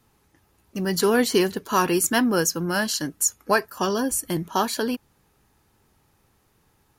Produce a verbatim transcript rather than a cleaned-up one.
The majority of the party's members were merchants, white-collars and partially